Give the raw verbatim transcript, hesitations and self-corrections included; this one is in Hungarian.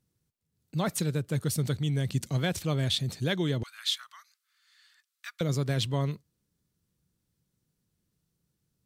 Nagy szeretettel köszöntök mindenkit a Vedd fel a versenyt legújabb adásában. Ebben az adásban